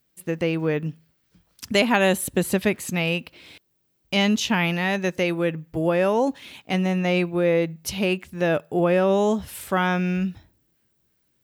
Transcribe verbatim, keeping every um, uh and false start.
that they would, they had a specific snake in China that they would boil, and then they would take the oil from